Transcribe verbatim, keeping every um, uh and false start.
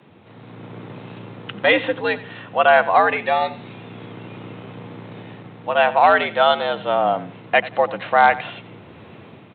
Basically, what I have already done, what I have already done is um, export the tracks